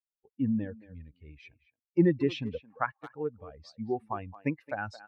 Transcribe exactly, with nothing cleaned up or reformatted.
in their communication. In addition to practical advice, you will find Think Fast,